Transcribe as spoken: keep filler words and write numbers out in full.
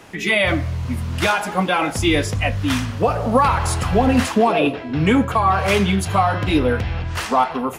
Jam, you've got to come down and see us at the What Rocks twenty twenty new car and used car dealer, Rock River.